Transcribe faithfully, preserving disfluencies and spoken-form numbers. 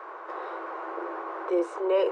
This next